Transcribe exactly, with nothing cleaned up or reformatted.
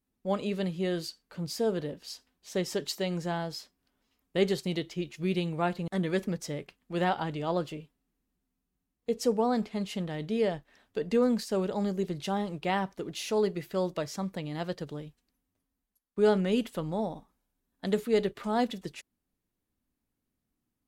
one even hears conservatives say such things as, they just need to teach reading, writing, and arithmetic without ideology. It's a well-intentioned idea, but doing so would only leave a giant gap that would surely be filled by something inevitably. We are made for more, and if we are deprived of the truth,